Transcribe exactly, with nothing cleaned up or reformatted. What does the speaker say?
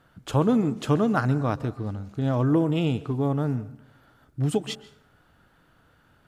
저는 저는 아닌 것 같아요. 그거는 그냥 언론이 그거는 무속